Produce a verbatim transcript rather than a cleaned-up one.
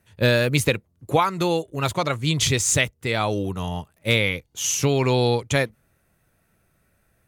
Uh, mister, quando una squadra vince sette a uno è solo, cioè